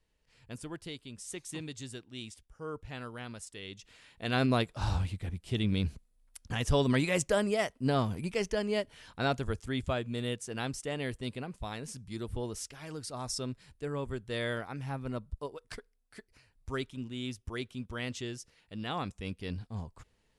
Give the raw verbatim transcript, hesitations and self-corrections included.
And so we're taking six images at least per panorama stage. And I'm like, oh, you got to be kidding me. And I told them, are you guys done yet? No. Are you guys done yet? I'm out there for three, five minutes, and I'm standing there thinking, I'm fine. This is beautiful. The sky looks awesome. They're over there. I'm having a oh, cr- cr- breaking leaves, breaking branches. And now I'm thinking, oh, cr-